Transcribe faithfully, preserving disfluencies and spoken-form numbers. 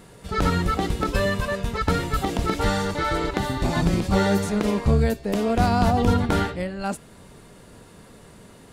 Para mi colección un juguete dorado en las